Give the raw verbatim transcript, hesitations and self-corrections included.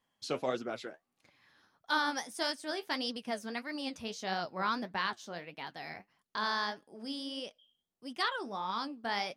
so far as a Bachelorette? Um, so it's really funny because whenever me and Tayshia were on The Bachelor together, uh, we we got along, but